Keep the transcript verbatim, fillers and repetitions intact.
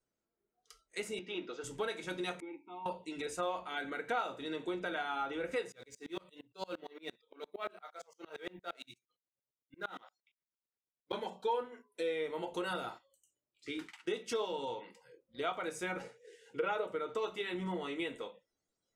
es instinto. Se supone que yo tenía que haber estado ingresado al mercado, teniendo en cuenta la divergencia que se dio en todo el movimiento. Con lo cual, acá son zonas de venta y listo. Nada más. Vamos con, eh, vamos con A D A. ¿Sí? De hecho, le va a parecer raro, pero todos tienen el mismo movimiento.